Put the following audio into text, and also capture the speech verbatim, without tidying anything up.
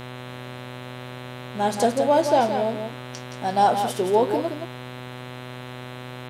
Nice tackle by Samuel. And now it's just a walk in the